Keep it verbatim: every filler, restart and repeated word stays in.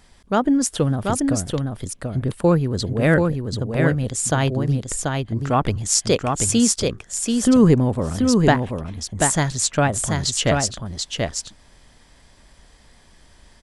Robin was thrown off Robin his guard, was thrown off his guard, and before he was aware before of it, he was the aware boy made a side leap, made a side and leap, dropping his stick, dropping his stick, seized threw him over on his back, over on his back, and sat astride upon his chest.